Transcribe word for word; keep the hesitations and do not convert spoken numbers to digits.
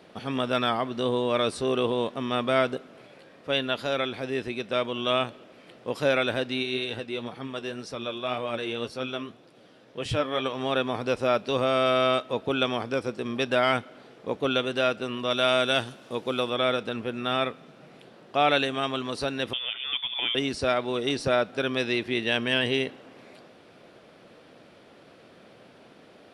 محمدا عبده ورسوله أما بعد فإن خير الحديث كتاب الله وخير الهدي هدي محمد صلى الله عليه وسلم وشر الأمور محدثاتها وكل محدثة بدعة وكل بدعة ضلالة وكل ضلالة في النار. قال الإمام المصنف عيسى أبو عيسى الترمذي في جامعه: